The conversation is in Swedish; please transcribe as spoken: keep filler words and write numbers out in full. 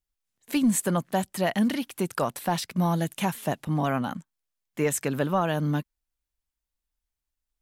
Finns det något bättre än riktigt gott färskmalet kaffe på morgonen? Det skulle väl vara en